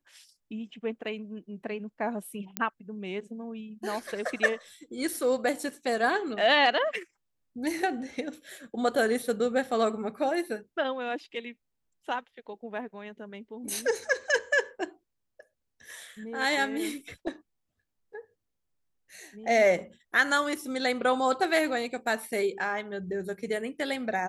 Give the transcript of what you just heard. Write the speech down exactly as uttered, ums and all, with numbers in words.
E, tipo, entrei, entrei no carro, assim, rápido mesmo. E, nossa, eu queria... Isso, o Uber te esperando? Era? Meu Deus. O motorista do Uber falou alguma coisa? Não, eu acho que ele, sabe, ficou com vergonha também por mim. Meu Ai, Deus. amiga. Meu Deus. É. Ah, não, isso me lembrou uma outra vergonha que eu passei. Ai, meu Deus, eu queria nem ter lembrado.